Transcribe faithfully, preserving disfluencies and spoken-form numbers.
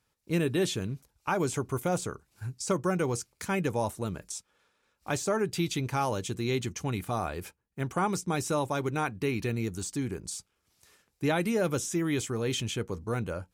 In addition, I was her professor, so Brenda was kind of off limits. I started teaching college at the age of twenty-five and promised myself I would not date any of the students. The idea of a serious relationship with Brenda